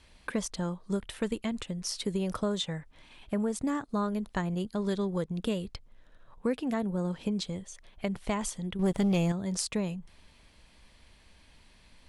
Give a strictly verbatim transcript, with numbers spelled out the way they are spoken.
Christo looked for the entrance to the enclosure and was not long in finding a little wooden gate, working on willow hinges and fastened with a nail and string.